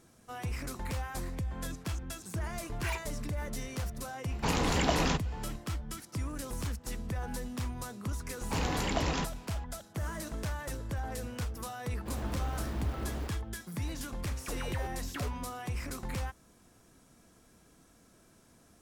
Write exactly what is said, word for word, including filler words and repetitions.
В моих руках, заикаясь, глядя я в твои глаза, втюрился в тебя, но не могу сказать. Таю, таю, таю на твоих губах, вижу, как сияешь на моих руках.